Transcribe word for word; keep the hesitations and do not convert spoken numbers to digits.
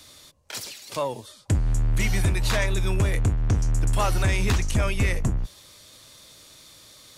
Pose. B B's in the chain looking wet. Deposit, I ain't hit the count yet.